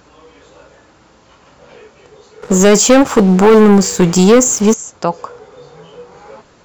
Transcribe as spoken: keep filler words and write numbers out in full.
зачем футбольному судье свисток